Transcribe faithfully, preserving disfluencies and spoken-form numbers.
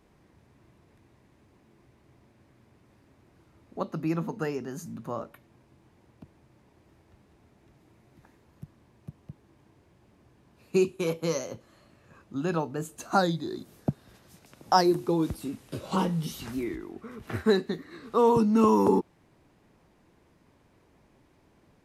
What the beautiful day it is in the book. Little Miss Tiny, I am going to punch you. Oh no.